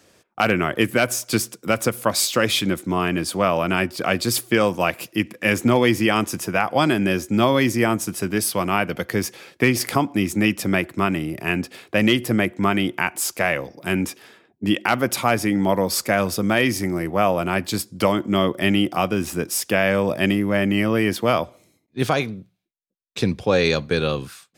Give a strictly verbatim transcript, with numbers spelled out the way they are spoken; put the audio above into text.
I don't know. It, that's just that's a frustration of mine as well, and I I just feel like it, there's no easy answer to that one, and there's no easy answer to this one either, because these companies need to make money, and they need to make money at scale, and the advertising model scales amazingly well, and I just don't know any others that scale anywhere nearly as well. If I can play a bit of